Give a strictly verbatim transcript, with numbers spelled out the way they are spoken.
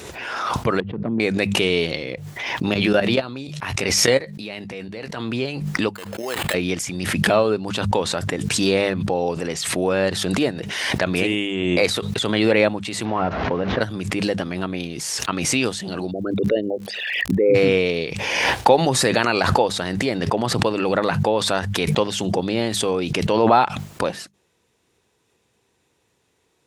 por el hecho también de que me ayudaría a mí a crecer y a entender también lo que cuesta y el significado de muchas cosas, del tiempo, del esfuerzo, ¿entiendes? También sí. eso, eso me ayudaría muchísimo a poder transmitirle también a mis, a mis hijos, si en algún momento tengo, de cómo se ganan las cosas, ¿entiendes? Cómo se pueden lograr las cosas, que todo es un comienzo y que todo va, pues,